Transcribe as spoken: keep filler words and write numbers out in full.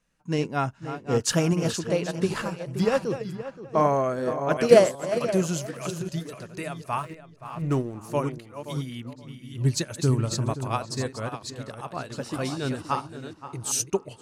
Øh, træning af soldater, det har virket. Og, øh, og det er og det er jo selvfølgelig også fordi, at der der var nogle folk i, i militærstøvler, som var parat til at gøre det beskidte arbejde. Ukrainerne har en stor